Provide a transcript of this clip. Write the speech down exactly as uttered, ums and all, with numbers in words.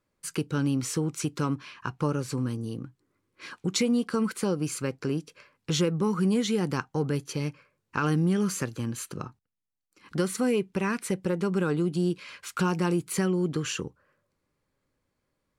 plným súcitom a porozumením. Učeníkom chcel vysvetliť, že Boh nežiada obete, ale milosrdenstvo. Do svojej práce pre dobro ľudí vkladali celú dušu.